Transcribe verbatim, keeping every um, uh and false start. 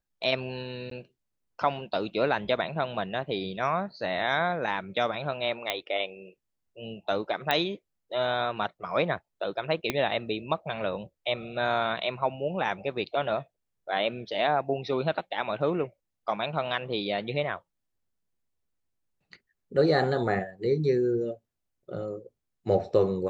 em không tự chữa lành cho bản thân mình á, thì nó sẽ làm cho bản thân em ngày càng ừ, tự cảm thấy ờ, mệt mỏi nè, tự cảm thấy kiểu như là em bị mất năng lượng, em ờ, em không muốn làm cái việc đó nữa, và em sẽ buông xuôi hết tất cả mọi thứ luôn. Còn bản thân anh thì ờ, như thế nào? Đối với anh á, mà nếu như ờ, một tuần hoặc